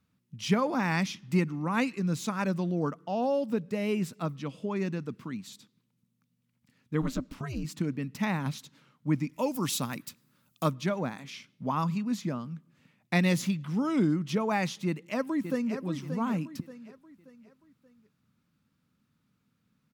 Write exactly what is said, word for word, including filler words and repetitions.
Joash did right in the sight of the Lord all the days of Jehoiada the priest. There was a priest who had been tasked with the oversight of Joash while he was young. And as he grew, Joash did everything that was right